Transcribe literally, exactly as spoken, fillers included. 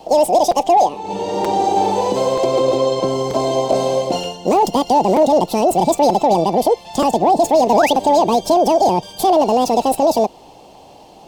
U S leadership of Korea. Mount back to the mountain that shines with the history of the Korean Revolution tells the great history of the leadership of Korea by Kim Jong-il, chairman of the National Defense Commission.